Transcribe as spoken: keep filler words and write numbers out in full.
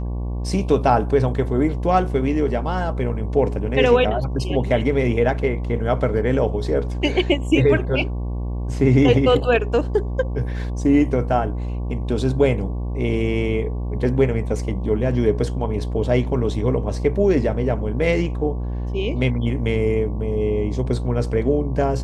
Sí, total, pues aunque fue virtual, fue videollamada, pero no importa, yo Pero bueno, necesitaba pues, sí, como que alguien me dijera que, que no iba a perder el ojo, ¿cierto? sí, porque Entonces, estoy todo sí, tuerto. sí, total. Entonces, bueno, eh, entonces, bueno, mientras que yo le ayudé pues como a mi esposa ahí con los hijos lo más que pude, ya me llamó el médico, Sí. me, mi- me, me hizo pues como unas preguntas.